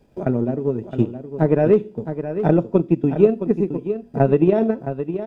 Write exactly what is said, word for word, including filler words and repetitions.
a lo largo de Chile. Agradezco a los constituyentes y Adriana, Adriana